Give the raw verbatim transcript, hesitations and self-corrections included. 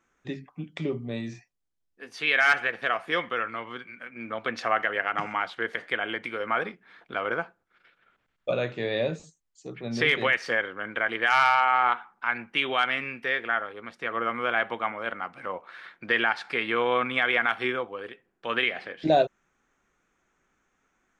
Club, me dice. Sí, era la tercera opción, pero no, no pensaba que había ganado más veces que el Atlético de Madrid, la verdad. Para que veas, sorprendente. Sí, puede ser. En realidad, antiguamente, claro, yo me estoy acordando de la época moderna, pero de las que yo ni había nacido, podría, podría ser. Sí. Claro.